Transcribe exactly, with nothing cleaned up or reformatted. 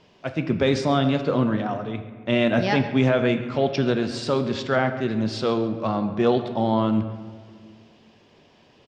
I think a baseline, you have to own reality. And I yep. think we have a culture that is so distracted and is so um, built on